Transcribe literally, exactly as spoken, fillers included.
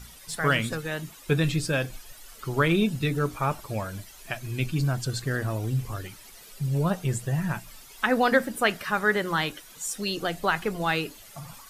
spring. So good. But then she said, Grave Digger popcorn at Mickey's Not So Scary Halloween Party. What is that? I wonder if it's like covered in like sweet, like black and white